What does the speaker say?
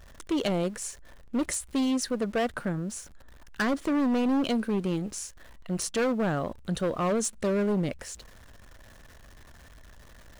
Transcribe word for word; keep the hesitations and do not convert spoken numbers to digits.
the eggs, mix these with the breadcrumbs, add the remaining ingredients, and stir well until all is thoroughly mixed.